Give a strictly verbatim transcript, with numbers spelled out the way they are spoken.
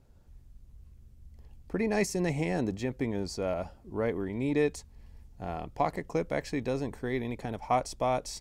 Pretty nice in the hand. The jimping is uh, right where you need it. Uh, pocket clip actually doesn't create any kind of hot spots.